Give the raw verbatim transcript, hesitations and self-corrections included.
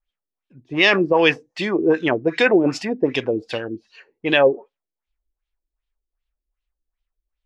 G Ms always do, you know, the good ones do think in those terms, you know